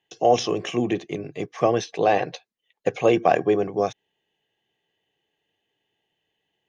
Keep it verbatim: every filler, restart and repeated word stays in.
Also included in A Promised Land, a play by Raymond Ross.